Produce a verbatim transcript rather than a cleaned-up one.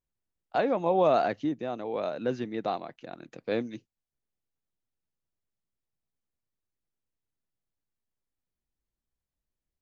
ايوه، ما هو اكيد يعني هو لازم يدعمك، يعني انت فاهمني.